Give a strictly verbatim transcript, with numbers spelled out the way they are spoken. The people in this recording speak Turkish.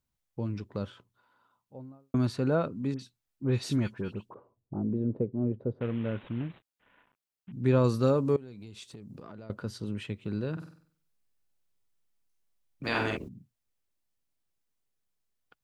Boncuklar. Onlarla mesela biz resim yapıyorduk. Yani bizim teknoloji tasarım dersimiz biraz daha böyle geçti, alakasız bir şekilde. Yani